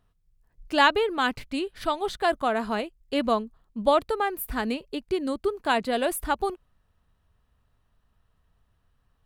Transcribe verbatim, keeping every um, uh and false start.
ক্লাবের মাঠটি সংস্কার করা হয় এবং বর্তমান স্থানে একটি নতুন কার্যালয় স্থাপন করা হয়।